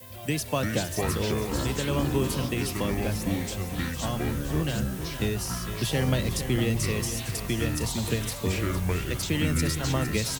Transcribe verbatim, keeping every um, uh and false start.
Days Podcast. So, may dalawang goals ng Days Podcast. Um, una is to share my experiences, experiences ng friends ko, experiences ng mga guests